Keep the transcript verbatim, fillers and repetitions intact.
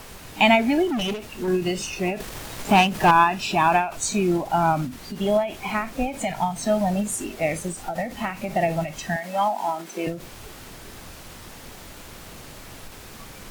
And I really made it through this trip. Thank God. Shout out to um, Pedialyte packets. And also, let me see. There's this other packet that I want to turn y'all on to.